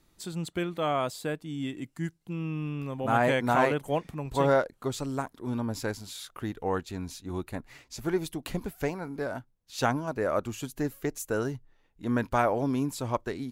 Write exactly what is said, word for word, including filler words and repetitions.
til sådan et spil, der er sat i Egypten, hvor nej, man kan nej. kravle lidt rundt på nogle Prøv ting? Prøv at høre, gå så langt udenom Assassin's Creed Origins i hovedet kan. Selvfølgelig, hvis du er kæmpe fan af den der genre der, og du synes, det er fedt stadig, jamen by all means, så hop der i.